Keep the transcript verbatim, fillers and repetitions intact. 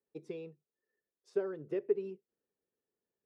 eighteen. Serendipity